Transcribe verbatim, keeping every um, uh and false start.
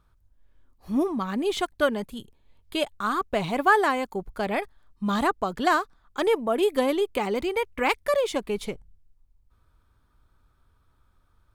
હું માની શકતો નથી કે આ પહેરવા લાયક ઉપકરણ મારા પગલાં અને બળી ગયેલી કેલરીને ટ્રેક કરી શકે છે.